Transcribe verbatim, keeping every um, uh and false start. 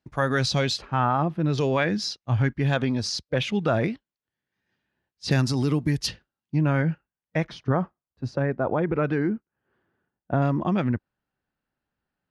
Progress host Harv, and as always, I hope you're having a special day. Sounds a little bit, you know, extra to say it that way, but I do. Um, I'm having a